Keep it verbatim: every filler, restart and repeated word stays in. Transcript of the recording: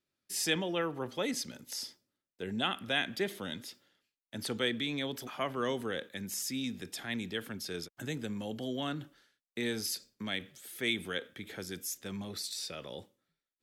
similar replacements. They're not that different. And so by being able to hover over it and see the tiny differences, I think the mobile one is my favorite because it's the most subtle.